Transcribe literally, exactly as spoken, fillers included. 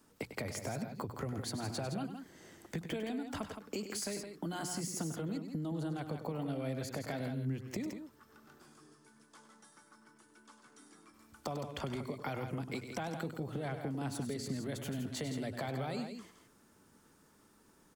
एक्काइस तारिकको प्रमुख समाचारमा भिक्टोरियामा थप एक सय उनासी संक्रमित नौ जनाको कोरोना भाइरसका कारण मृत्यु। तलब ठगीको आरोपमा एक तालको कुखुराको मासु बेच्ने रेस्टुरेन्ट चेनलाई कारबाही।